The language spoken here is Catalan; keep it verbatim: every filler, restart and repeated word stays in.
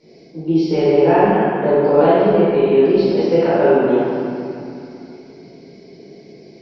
Vicedegana del Col·legi de Periodistes de Catalunya.